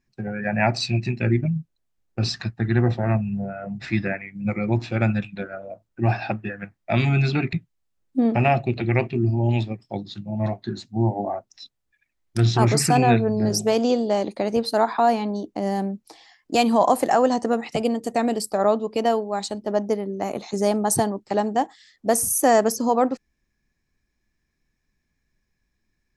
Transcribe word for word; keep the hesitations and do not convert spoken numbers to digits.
يعني قعدت سنتين تقريبا. بس كانت تجربة فعلا مفيدة، يعني من الرياضات فعلا اللي الواحد حب يعملها. أما بالنسبة لي مم. فأنا كنت جربته اللي هو وأنا صغير خالص، اللي هو أنا رحت أسبوع وقعدت. بس اه بشوف بص إن انا ال... بالنسبه لي ال- الكاراتيه بصراحه يعني آم، يعني هو اه في الاول هتبقى محتاج ان انت تعمل استعراض وكده وعشان تبدل ال- الحزام مثلا والكلام ده. بس بس هو برضو